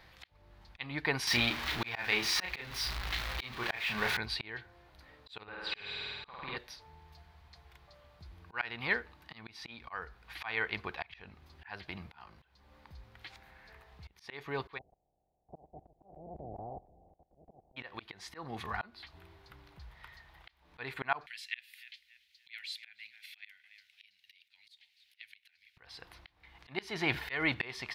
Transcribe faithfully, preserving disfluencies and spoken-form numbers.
And you can see we have a second input action reference here. So let's just copy it right in here, and we see our fire input action has been bound. Hit save real quick. See that we can still move around. But if we now press F, we are spamming fire in the console every time you press it. And this is a very basic